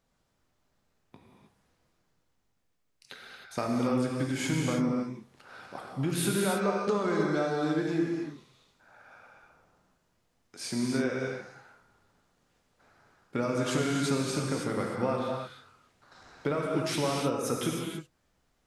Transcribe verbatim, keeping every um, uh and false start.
Sen birazcık bir düşün, ben bir sürü yer yaptım ama benim yani ne bileyim. Şimdi birazcık şöyle bir çalıştır kafayı, bak var. Biraz uçlarda Satürn